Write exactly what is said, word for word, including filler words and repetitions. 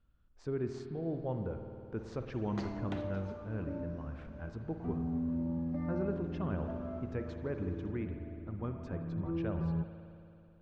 So it is small wonder that such a one becomes known early in life as a bookworm. As a little child, he takes readily to reading and won't take to much else.